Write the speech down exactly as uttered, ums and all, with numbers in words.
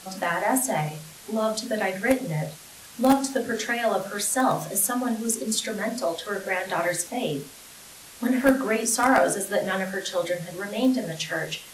Loved that essay, loved that I'd written it, loved the portrayal of herself as someone who was instrumental to her granddaughter's faith. One of her great sorrows is that none of her children had remained in the church,